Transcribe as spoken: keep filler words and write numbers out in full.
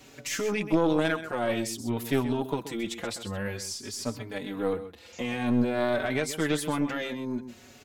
A truly global enterprise will feel local to each customer is, is something that you wrote. And uh, I guess we're just wondering,